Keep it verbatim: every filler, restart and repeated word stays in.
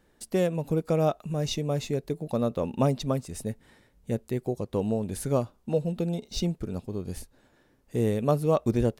そして、まあ、これから毎週毎週やっていこうかなとは、毎日毎日ですね、やっていこうかと思うんですが、もう本当にシンプルなことです。えー、まずは腕立